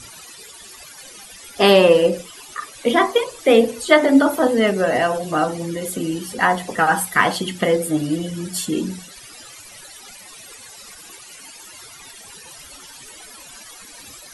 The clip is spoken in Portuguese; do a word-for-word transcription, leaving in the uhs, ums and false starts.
É, eu já tentei. Você já tentou fazer algum, algum desses. Ah, tipo aquelas caixas de presente?